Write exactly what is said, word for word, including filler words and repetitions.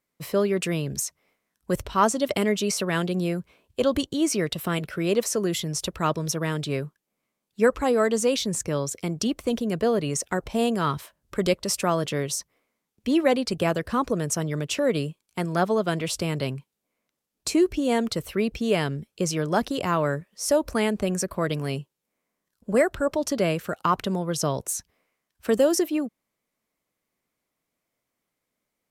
Fulfill your dreams. With positive energy surrounding you, it'll be easier to find creative solutions to problems around you. Your prioritization skills and deep thinking abilities are paying off, predict astrologers. Be ready to gather compliments on your maturity and level of understanding. two p m to three p m is your lucky hour, so plan things accordingly. Wear purple today for optimal results. For those of you